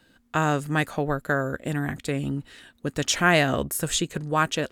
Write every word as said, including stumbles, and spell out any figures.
of my coworker interacting with the child so she could watch it